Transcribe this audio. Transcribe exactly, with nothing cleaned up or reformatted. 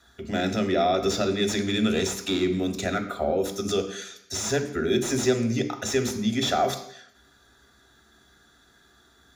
gemeint haben, ja, das hat ihnen jetzt irgendwie den Rest gegeben und keiner kauft und so. Das ist halt Blödsinn, sie haben nie, sie haben es nie geschafft.